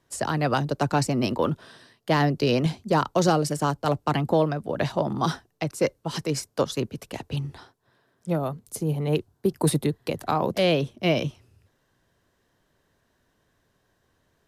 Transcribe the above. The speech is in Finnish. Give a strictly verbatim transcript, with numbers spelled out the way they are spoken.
se aineenvaihdunta takaisin niin kuin käyntiin. Ja osalla se saattaa olla parin kolmen vuoden homma, että se vaatii tosi pitkää pinnaa. Joo, siihen ei pikkusytykkeet auta. Ei, ei.